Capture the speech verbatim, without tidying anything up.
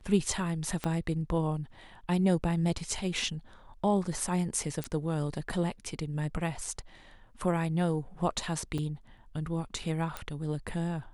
Three times have I been born. I know by meditation all the sciences of the world are collected in my breast, for I know what has been and what hereafter will occur.